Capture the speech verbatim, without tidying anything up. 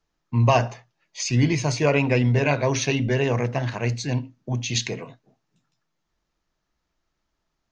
Bat, zibilizazioaren gainbehera gauzei bere horretan jarraitzen utziz gero.